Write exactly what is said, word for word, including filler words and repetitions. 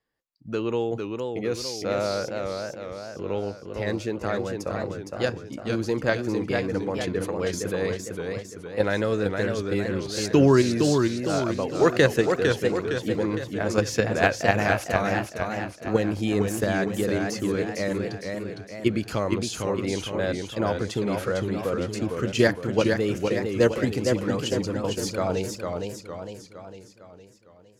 The little, the little, I guess, uh, uh, uh, uh, little tangent I went on. Yeah, he was impacting the game in a bunch of different ways today. And I know that there's been stories, stories uh, about work ethic, work ethic, even as I said at, at halftime, when he and Thad get into it, and it becomes for the internet an opportunity for everybody to project what they think, their preconceived notions about Scotty.